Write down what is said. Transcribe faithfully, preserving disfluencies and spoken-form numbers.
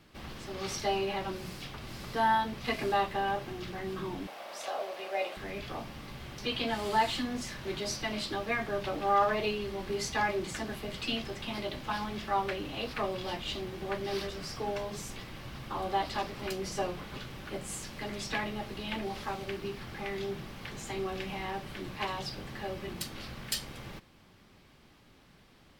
So we'll stay, have them done, pick them back up, and bring them home. So we'll be ready for April. Speaking of elections, we just finished November, but we're already, we'll be starting December fifteenth with candidate filing for all the April election, board members of schools, all of that type of thing. So it's going to be starting up again. We'll probably be preparing the same way we have in the past with COVID.